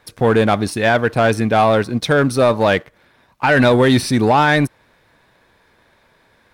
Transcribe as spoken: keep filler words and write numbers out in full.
It's poured in, obviously, advertising dollars. In terms of, like, I don't know, where you see lines.